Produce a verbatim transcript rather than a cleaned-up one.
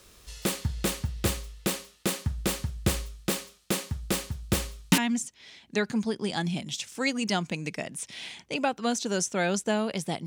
They're completely unhinged, freely dumping the goods. The thing about most of those throws, though, is that